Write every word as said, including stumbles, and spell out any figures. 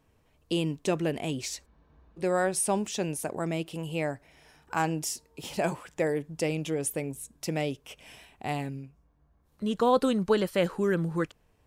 in Dublin eight. There are assumptions that we're making here, and, you know, they're dangerous things to make. Um, Ní gádúin buile fé thuaim thuairt